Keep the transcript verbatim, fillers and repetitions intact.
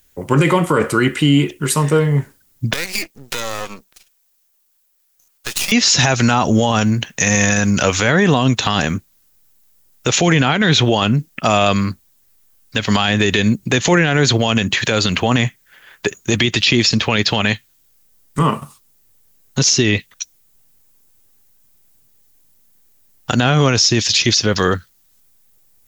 Were they going for a three-peat or something? They the the Chiefs have not won in a very long time. The 49ers won. Um, never mind, they didn't. The 49ers won in two thousand twenty. They, they beat the Chiefs in twenty twenty. Huh. Let's see. Uh, now I want to see if the Chiefs have ever